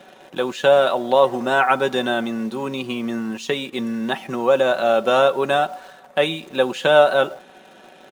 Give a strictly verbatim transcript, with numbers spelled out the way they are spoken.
لو شاء الله ما عبدنا من دونه من شيء نحن ولا آباؤنا، أي لو شاء